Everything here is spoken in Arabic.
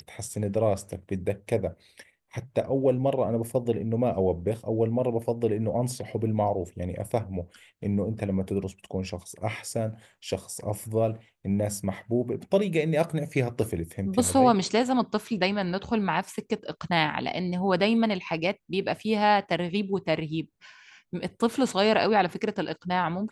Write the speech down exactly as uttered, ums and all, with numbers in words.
تحسن دراستك، بدك كذا. حتى أول مرة أنا بفضل إنه ما أوبخ، أول مرة بفضل إنه أنصحه بالمعروف، يعني أفهمه إنه أنت لما تدرس بتكون شخص أحسن، شخص أفضل، الناس محبوبة، بطريقة إني أقنع فيها الطفل. فهمتي بص، هو علي؟ مش لازم الطفل دايما ندخل معاه في سكة إقناع، لأن هو دايما الحاجات بيبقى فيها ترغيب وترهيب. الطفل صغير قوي على فكرة الإقناع، ممكن